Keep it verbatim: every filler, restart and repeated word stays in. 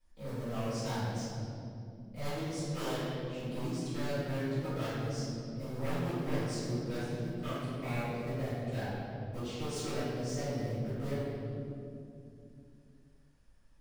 in our science. And it is time in case traveler to provide us and why he wants to pleasantly come to part of the death trap, which his representative prepared.